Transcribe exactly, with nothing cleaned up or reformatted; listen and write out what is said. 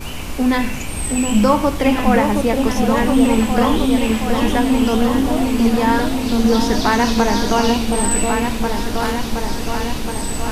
unas, unas dos o tres horas así a cocinar un montón, quizás un domingo, y ya lo separas para todas las, para todas las, para todas las, para todas las, para todas las.